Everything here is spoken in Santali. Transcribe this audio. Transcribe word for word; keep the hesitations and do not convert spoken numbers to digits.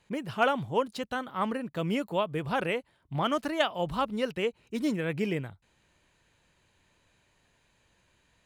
ᱢᱤᱫ ᱦᱟᱲᱟᱢ ᱦᱚᱲ ᱪᱮᱛᱟᱱ ᱟᱢᱨᱮᱱ ᱠᱟᱹᱢᱤᱭᱟᱹ ᱠᱚᱣᱟᱜ ᱵᱮᱣᱦᱟᱨ ᱨᱮ ᱢᱟᱱᱚᱛ ᱨᱮᱭᱟᱜ ᱚᱵᱷᱟᱵᱽ ᱧᱮᱞᱛᱮ ᱤᱧᱤᱧ ᱨᱟᱹᱜᱤ ᱞᱮᱱᱟ ᱾